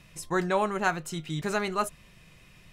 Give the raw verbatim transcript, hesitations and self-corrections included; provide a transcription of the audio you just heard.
where no one would have a T P. Because, I mean, let's...